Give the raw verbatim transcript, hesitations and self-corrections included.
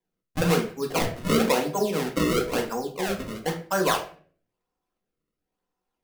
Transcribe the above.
你會會同本港公共系統工程局規劃